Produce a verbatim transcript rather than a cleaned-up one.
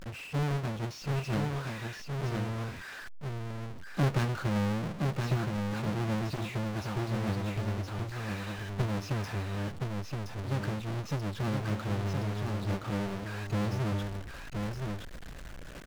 的需要感觉心情，感觉心情，嗯，一般可能一般可能很多人就去那个操作，就去那个操作，不能现成的，不能现成，就感觉自己做的不可能，自己做的不可能，等于自己做，等于自己做。